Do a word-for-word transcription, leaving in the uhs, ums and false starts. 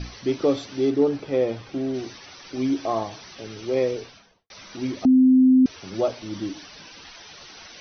because they don't care who we are and where we are and what we did.